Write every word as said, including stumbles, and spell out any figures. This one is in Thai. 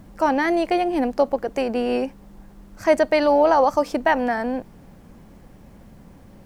ก่อนหน้านี้ก็ยังเห็นน้ำตัวปกติดีใครจะไปรู้ล่ะว่าเขาคิดแบบนั้น